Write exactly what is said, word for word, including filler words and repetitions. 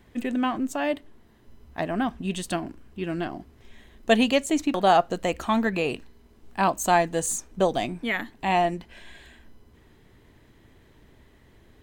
through the mountainside? I don't know. You just don't, you don't know. But he gets these people up that they congregate outside this building. Yeah. And